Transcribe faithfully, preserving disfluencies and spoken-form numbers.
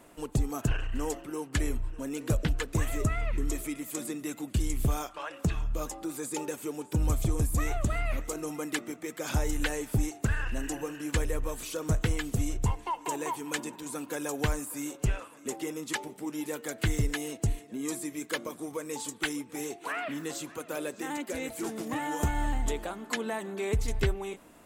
Mutima, no problem, my nigga umpateze. Do me feel if you're in the kukiva. Back to the sender for Mutuma fiance. Apa nomba de pepeka high life. Nangu bambi wale abafushama envy. Kalife manje tuzankala wansi. Lekeni njipupuri da kakeni. Niyozi vika pakuva neshu baby. Nine shipatala tenjikane fyokuwa. Lekankula nge chitemwe.